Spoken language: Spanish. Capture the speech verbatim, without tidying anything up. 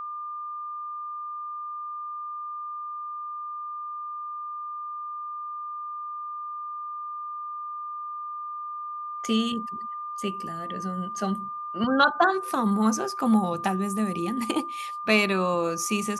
Sí, sí, claro, son son no tan famosos como tal vez deberían, pero sí se